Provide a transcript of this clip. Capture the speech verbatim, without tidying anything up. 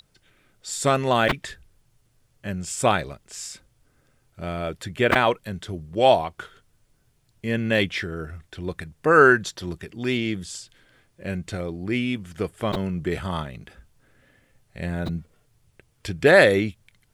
sunlight, and silence. Uh, to get out and to walk in nature, to look at birds, to look at leaves, and to leave the phone behind. And today,